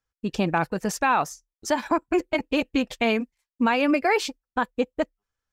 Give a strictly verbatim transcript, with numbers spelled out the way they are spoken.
he came back with a spouse. So then he became my immigration client.